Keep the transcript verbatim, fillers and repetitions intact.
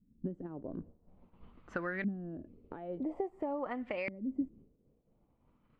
this album. So we're gonna. I. This is so unfair. This is